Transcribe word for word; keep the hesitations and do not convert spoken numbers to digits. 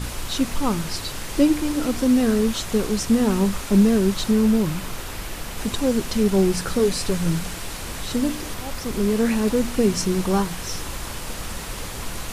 She paused, thinking of the marriage that was now a marriage no more. The toilet table was close to her. She looked absently at her haggard face in the glass.